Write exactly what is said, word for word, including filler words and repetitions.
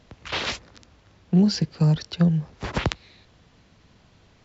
музыка артема